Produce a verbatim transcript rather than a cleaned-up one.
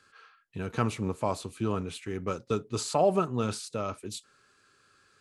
you know, it comes from the fossil fuel industry. But the, the solventless stuff, it's